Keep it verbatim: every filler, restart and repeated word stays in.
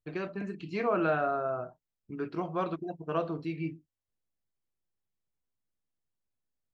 كده بتنزل كتير ولا بتروح برضو كده فترات وتيجي؟